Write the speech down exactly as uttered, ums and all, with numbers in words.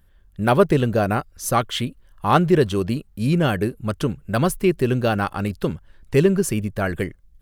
நவதெலுங்கானா, சாக்ஷி, ஆந்திர ஜோதி, ஈனாடு மற்றும் நமஸ்தே தெலுங்கானா அனைத்தும் தெலுங்கு செய்தித்தாள்கள்.